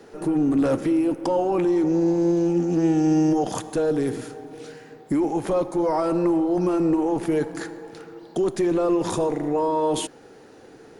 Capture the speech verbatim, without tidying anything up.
إنكم لفي قول مختلف يؤفك عنه من أفك قتل الخراص